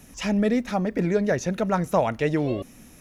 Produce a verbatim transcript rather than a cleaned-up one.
ฉันไม่ได้ทำให้เป็นเรื่องใหญ่ฉันกำลังสอนแกอยู่